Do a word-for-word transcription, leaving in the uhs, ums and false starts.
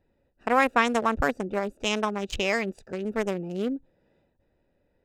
How do I find the one person? Do I stand on my chair and scream for their name?